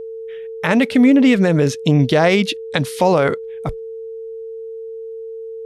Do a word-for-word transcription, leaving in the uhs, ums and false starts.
and a community of members engage and follow